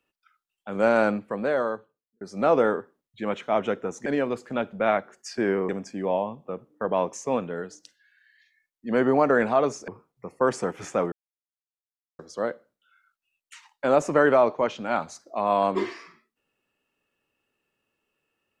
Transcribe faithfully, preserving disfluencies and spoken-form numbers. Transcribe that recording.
And then from there, there's another geometric object that's any of those connect back to given to you all, the parabolic cylinders. You may be wondering, how does the first surface that we surface, right? And that's a very valid question to ask. Um,